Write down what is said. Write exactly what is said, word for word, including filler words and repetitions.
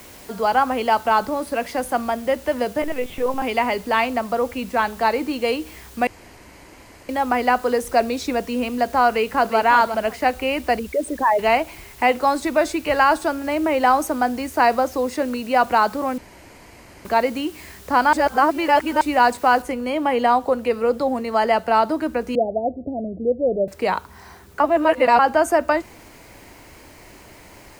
द्वारा महिला अपराधों सुरक्षा संबंधित विभिन्न विषयों महिला हेल्पलाइन नंबरों की जानकारी दी गई। महिला पुलिसकर्मी श्रीमती हेमलता और रेखा द्वारा आत्मरक्षा के तरीके सिखाए गए। हेड कांस्टेबल श्री कैलाश चंद ने महिलाओं संबंधी साइबर सोशल मीडिया अपराधों और जानकारी दी। थाना दाहबीरा की श्री राजपाल सिंह ने महिलाओं को उनके विरुद्ध होने वाले अपराधों के प्रति आवाज उठाने के लिए प्रेरित किया। सरपंच